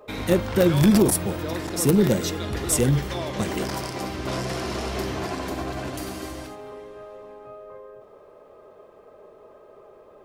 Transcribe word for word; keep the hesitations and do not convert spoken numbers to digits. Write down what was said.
Это Google Sport. Всем удачи, всем побед!